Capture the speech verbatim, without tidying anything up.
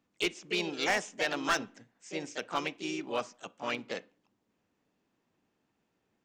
It's been less than a month since the committee was appointed.